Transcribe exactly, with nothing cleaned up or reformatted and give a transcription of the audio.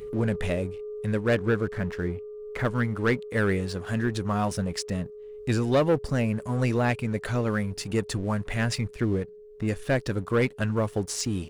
Winnipeg, in the Red River Country, covering great areas of hundreds of miles in extent, is a level plain only lacking the coloring to give to one passing through it the effect of a great unruffled sea.